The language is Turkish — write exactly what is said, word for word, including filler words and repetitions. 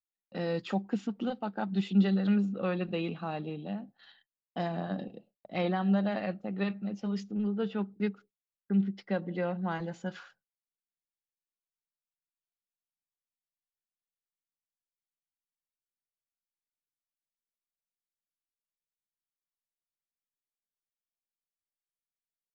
Ee, çok kısıtlı fakat düşüncelerimiz öyle değil haliyle. Ee, Eylemlere entegre etmeye çalıştığımızda çok büyük sıkıntı çıkabiliyor maalesef.